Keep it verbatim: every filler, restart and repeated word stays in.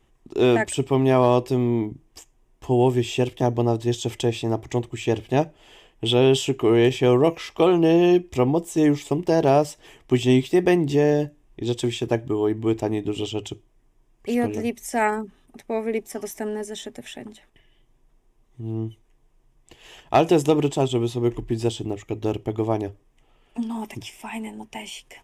e, Tak. przypomniała o tym w połowie sierpnia, albo nawet jeszcze wcześniej, na początku sierpnia, że szykuje się rok szkolny, promocje już są teraz, później ich nie będzie. I rzeczywiście tak było i były tanie duże rzeczy I od szkolne. lipca, od połowy lipca dostępne zeszyty wszędzie. Mm. Ale to jest dobry czas, żeby sobie kupić zeszyt na przykład do RPGowania. No, taki fajny notesik.